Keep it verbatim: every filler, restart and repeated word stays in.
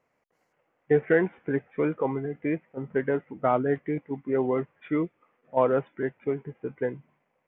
Different spiritual communities consider frugality to be a virtue or a spiritual discipline.